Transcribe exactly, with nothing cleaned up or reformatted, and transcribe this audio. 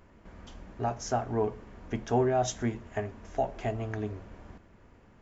Langsat Road Victoria Street and Fort Canning LINK